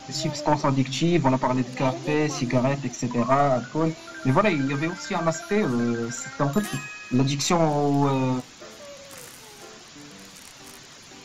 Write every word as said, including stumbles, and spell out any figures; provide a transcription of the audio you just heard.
substances addictives, on a parlé de café, cigarettes, et cetera, alcool. Mais voilà, il y avait aussi un aspect, euh, c'était en fait l'addiction au, euh,